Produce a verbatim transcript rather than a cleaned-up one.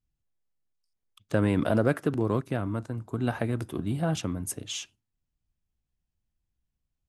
تمام، انا بكتب وراكي عامة كل حاجة بتقوليها عشان منساش.